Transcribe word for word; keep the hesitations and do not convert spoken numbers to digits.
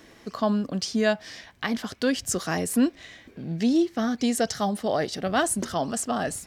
bekommen und hier einfach durchzureisen. Wie war dieser Traum für euch? Oder war es ein Traum? Was war es?